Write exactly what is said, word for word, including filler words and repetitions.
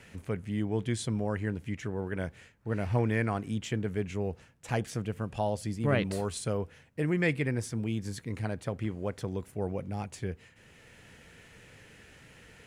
foot view. We'll do some more here in the future where we're gonna we're gonna hone in on each individual types of different policies, even right. more so. And we may get into some weeds and kind of tell people what to look for, what not to.